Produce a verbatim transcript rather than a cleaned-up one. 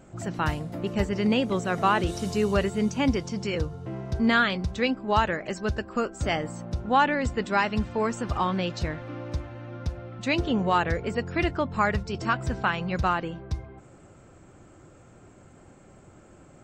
detoxifying, because it enables our body to do what is intended to do. nine. Drink water is what the quote says. Water is the driving force of all nature. Drinking water is a critical part of detoxifying your body.